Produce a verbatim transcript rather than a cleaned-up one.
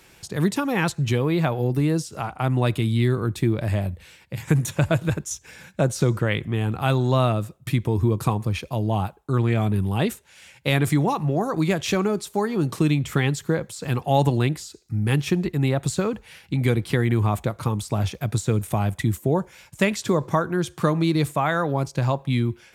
Every time I ask Joey how old he is, I'm like a year or two ahead. And uh, that's that's so great, man. I love people who accomplish a lot early on in life. And if you want more, we got show notes for you, including transcripts and all the links mentioned in the episode. You can go to careynieuwhof.com slash episode five twenty-four. Thanks to our partners, Pro Media Fire wants to help you